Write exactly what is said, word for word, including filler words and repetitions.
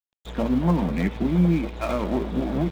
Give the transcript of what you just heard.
Come on, if we uh, w- w-